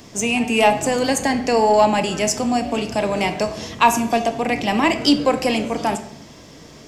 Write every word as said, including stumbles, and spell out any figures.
Su identidad, cédulas tanto amarillas como de policarbonato hacen falta por reclamar y porque la importancia